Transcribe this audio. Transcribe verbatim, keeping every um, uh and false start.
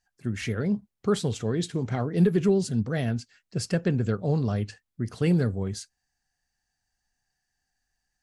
through sharing personal stories to empower individuals and brands to step into their own light, reclaim their voice,